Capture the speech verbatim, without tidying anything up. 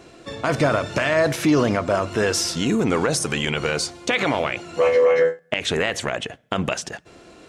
I've got a bad feeling about this. You and the rest of the universe. Take him away. Roger, roger. Actually, that's Roger. I'm Buster.